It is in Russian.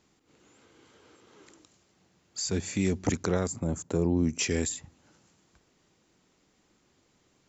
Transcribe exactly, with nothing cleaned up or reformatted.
софия прекрасная вторую часть